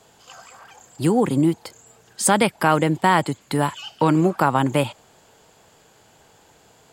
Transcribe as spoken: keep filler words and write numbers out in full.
Juuri nyt, sadekauden päätyttyä, on mukavan ve.